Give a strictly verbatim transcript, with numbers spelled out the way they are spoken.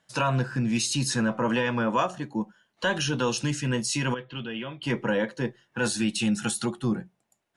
иностранных инвестиций, направляемые в Африку, также должны финансировать трудоемкие проекты развития инфраструктуры.